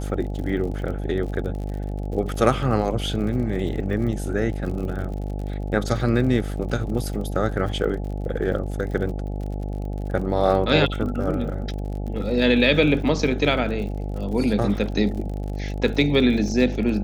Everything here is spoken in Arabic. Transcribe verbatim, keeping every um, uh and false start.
فريق كبير ومش عارف إيه وكده. وبصراحة أنا ما أعرفش النني النني إزاي كان يعني بصراحة النني في منتخب مصر مستواه كان وحش أوي، يعني فاكر أنت كان مع اه يعني ماتش بقول لك أنت يعني اللعيبه اللي في مصر بتلعب على ايه؟ أنا بقول لك انت صح. بت... انت بتقبل ازاي الفلوس